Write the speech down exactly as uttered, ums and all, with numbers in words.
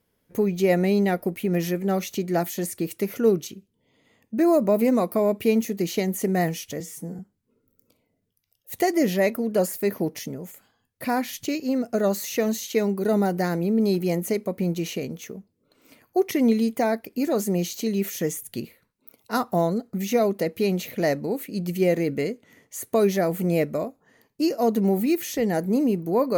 pójdziemy i nakupimy żywności dla wszystkich tych ludzi. Było bowiem około pięciu tysięcy mężczyzn. Wtedy rzekł do swych uczniów: każcie im rozsiąść się gromadami mniej więcej po pięćdziesięciu. Uczynili tak i rozmieścili wszystkich. A on wziął te pięć chlebów i dwie ryby, spojrzał w niebo i odmówiwszy nad nimi błogosławieństwo,